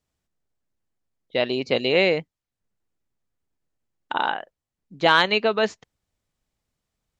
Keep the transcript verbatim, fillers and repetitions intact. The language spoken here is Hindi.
चलिए चलिए। आ, जाने का बस